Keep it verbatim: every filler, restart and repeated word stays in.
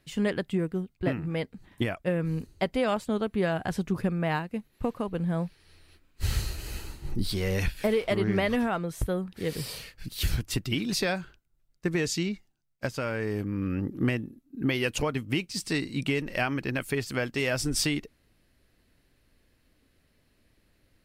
traditionelt er dyrket blandt mm. mænd. Yeah. Øhm, er det også noget, der bliver, altså du kan mærke på Copenhagen? Ja. Yeah. Er det, er det et mandehørmet sted, Jeppe? Til dels, ja. Det vil jeg sige. Altså, øhm, men, men jeg tror, det vigtigste igen er med den her festival, det er sådan set,